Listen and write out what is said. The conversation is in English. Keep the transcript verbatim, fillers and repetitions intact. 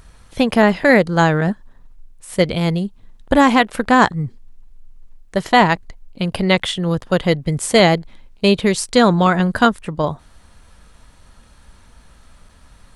"Think I heard, Lyra," said Annie, "but I had forgotten." The fact, in connection with what had been said, made her still more uncomfortable.